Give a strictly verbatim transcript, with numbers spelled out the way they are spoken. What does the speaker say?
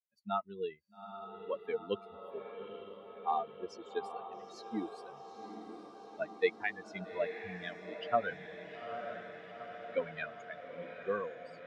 It's not really uh, what they're looking for. Um, this is just like an excuse, and like they kind of seem to like hanging out with each other, going out trying to meet girls.